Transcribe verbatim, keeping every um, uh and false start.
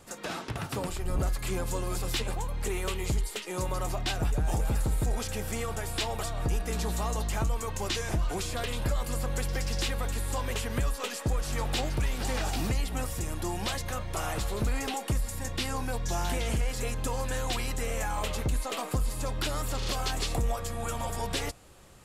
São um gênio nato que evoluiu sozinho. Criei um ninjutsu em uma nova era. Ouvi sussurros que vinham das sombras. Entendi o valor que há no meu poder. Um Sharingan trouxe a perspectiva que somente meus olhos podiam compreender. Mesmo eu sendo mais capaz, foi meu irmão que sucedeu meu pai, que rejeitou meu ideal de que só com a força se alcança a paz. Com ódio eu não vou deixar.